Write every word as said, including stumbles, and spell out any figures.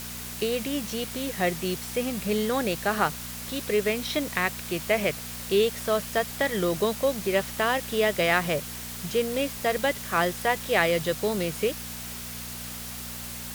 A D G P Hardeep Singh Dhillon ने कहा कि प्रिवेंशन एक्ट के तहत एक सौ सत्तर लोगों को गिरफ्तार किया गया है, जिनमें सरबत खालसा के आयोजकों में से